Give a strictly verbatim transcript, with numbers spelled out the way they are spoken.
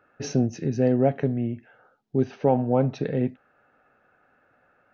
Essence is a Rakami with from one to eight.